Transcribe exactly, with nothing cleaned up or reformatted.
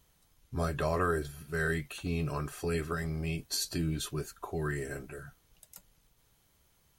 My daughter is very keen on flavoring meat stews with coriander.